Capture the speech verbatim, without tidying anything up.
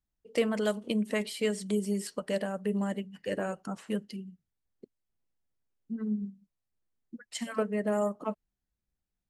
इतने मतलब infectious disease वगैरह बीमारी वगैरह काफी होती है। हम्म। मच्छर वगैरह काफी।